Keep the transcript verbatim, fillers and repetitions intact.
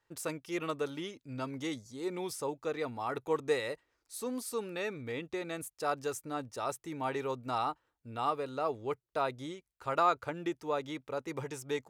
ಸಂಕೀರ್ಣದಲ್ಲಿ ನಮ್ಗೆ ಏನೂ ಸೌಕರ್ಯ ಮಾಡ್ಕೊಡ್ದೇ ಸುಮ್ಸುಮ್ನೇ ಮೇಂಟೆನೆನ್ಸ್ ಚಾರ್ಜಸ್ನ ಜಾಸ್ತಿ ಮಾಡಿರೋದ್ನ ನಾವೆಲ್ಲ ಒಟ್ಟಾಗಿ ಖಡಾಖಂಡಿತ್ವಾಗಿ ಪ್ರತಿಭಟಿಸ್ಬೇಕು.